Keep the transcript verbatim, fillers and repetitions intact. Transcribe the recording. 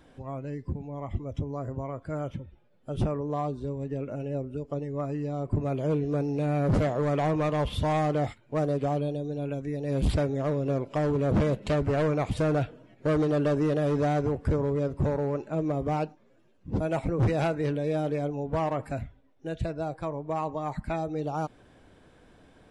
وعليكم ورحمة الله وبركاته. أسأل الله عز وجل أن يرزقني وإياكم العلم النافع والعمل الصالح، وأن يجعلنا من الذين يستمعون القول فيتبعون أحسنه، ومن الذين إذا ذكروا يذكرون. أما بعد، فنحن في هذه الليالي المباركة نتذاكر بعض أحكام العقل